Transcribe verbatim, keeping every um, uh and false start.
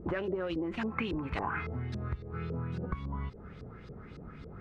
긴장되어 있는 상태입니다.